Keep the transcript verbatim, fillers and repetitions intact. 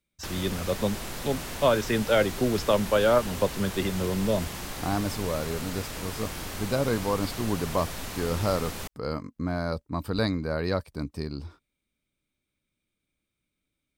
svin eller att någon, någon argsint älgko stampar ihjäl för att de inte hinner undan. Nej, men så är det ju. Men det, alltså, det där har ju varit en stor debatt ju här uppe med att man förlängde älgjakten till